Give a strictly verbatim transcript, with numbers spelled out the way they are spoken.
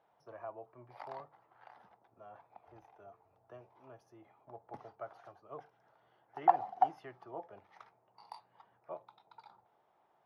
that I have open before. Now here's the thing. Let's see what Pokemon packs comes. Oh, they're even easier to open. Oh,